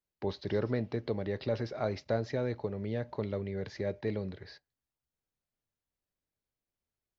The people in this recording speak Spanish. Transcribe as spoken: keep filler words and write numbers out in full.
Posteriormente tomaría clases a distancia de economía con la Universidad de Londres.